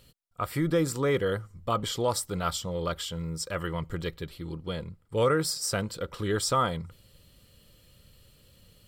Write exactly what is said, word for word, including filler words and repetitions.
A few days later, Babiš lost the national elections everyone predicted he would win. Voters sent a clear sign.